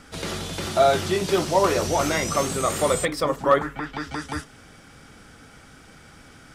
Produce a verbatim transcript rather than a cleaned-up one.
Uh, Ginger Warrior, what a name, comes in that follow. Thank you so much, bro.